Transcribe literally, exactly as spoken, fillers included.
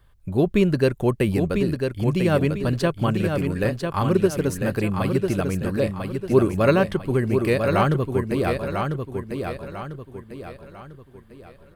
கோபிந்த்கர் கோட்டை என்பது இந்தியாவின் பஞ்சாப் மாநிலத்தில் உள்ள அமிர்தசரஸ் நகரின் மையத்தில் அமைந்துள்ள ஒரு வரலாற்றுப் புகழ்மிக்க இராணுவக் கோட்டை ஆகும்.